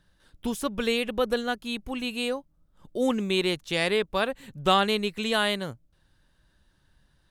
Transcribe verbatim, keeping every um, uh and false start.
तुस ब्लेड बदलना की भुल्ली गे ओ? हून मेरे चेह्‌रे पर दाने निकली आए न!